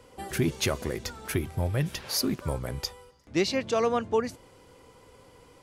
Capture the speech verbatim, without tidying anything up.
Treat chocolate, treat moment, sweet moment. দেশের চলমান পরিস্থিতি